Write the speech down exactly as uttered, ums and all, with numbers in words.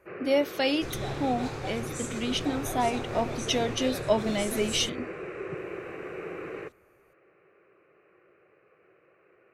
Their faith home is the traditional site of the church's organization.